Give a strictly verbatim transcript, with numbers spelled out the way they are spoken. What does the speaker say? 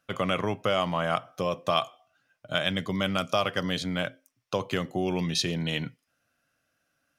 melkoinen rupeama ja tuota, ennen kuin mennään tarkemmin sinne Tokion kuulumisiin, niin